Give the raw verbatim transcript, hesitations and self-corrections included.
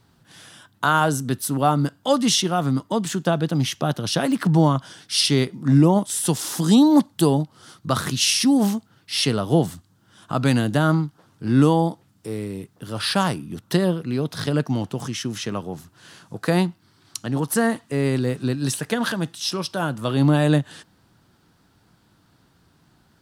אז בצורה מאוד ישירה ומאוד פשוטה, בית המשפט רשאי לקבוע שלא סופרים אותו בחישוב של הרוב. הבן אדם לא אה, רשאי יותר להיות חלק מאותו חישוב של הרוב. אוקיי? אני רוצה אה, ל- ל- לסכם לכם את שלושת הדברים האלה.